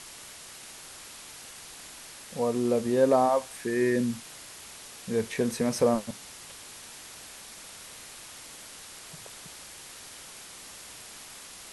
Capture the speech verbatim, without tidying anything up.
ولا بيلعب فين؟ إذا تشيلسي مثلا.